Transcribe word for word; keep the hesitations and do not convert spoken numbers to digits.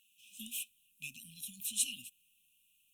Of bij de ondergrond vanzelf.